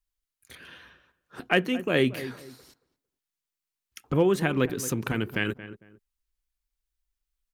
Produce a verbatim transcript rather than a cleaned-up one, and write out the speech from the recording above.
I think, like I've always had, like, some kind of fan